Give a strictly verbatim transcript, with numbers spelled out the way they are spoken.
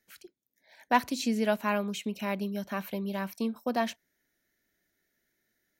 گفتیم. وقتی چیزی را فراموش می‌کردیم یا تفریح می‌رفتیم، خودش